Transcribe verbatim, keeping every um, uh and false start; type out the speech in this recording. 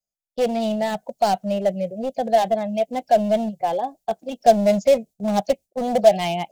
कि नहीं मैं आपको पाप नहीं लगने दूँगी, तब राधा रानी ने अपना कंगन निकाला, अपनी कंगन से वहाँ पे कुंड बनाया।